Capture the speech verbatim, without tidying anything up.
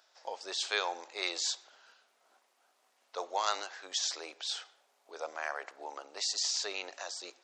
of this film is the one who sleeps with a married woman. This is seen as the